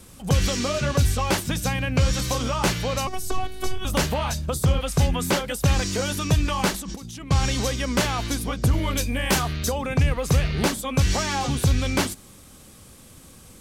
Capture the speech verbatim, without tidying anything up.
Was a murder inside, this ain't a nurse for life. What I recite is the fight, a service for the circus that occurs in the night. So put your money where your mouth is, we're doing it now. Golden era's let loose on the prowl, loose in the noose.